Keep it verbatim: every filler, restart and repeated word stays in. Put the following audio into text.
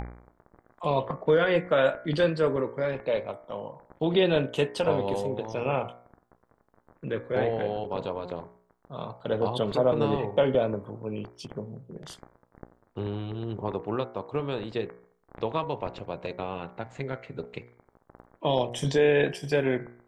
어, 그 고양이과, 유전적으로 고양이과에 가까워. 보기에는 개처럼 이렇게 어, 생겼잖아. 근데 고양이과에 어, 맞아, 가까워. 맞아. 어, 그래서 아, 좀 사람들이 그렇구나. 헷갈려하는 부분이 있지, 그 부분에서. 음, 아, 나 몰랐다. 그러면 이제 너가 한번 맞춰봐. 내가 딱 생각해 놓을게. 어, 주제, 주제를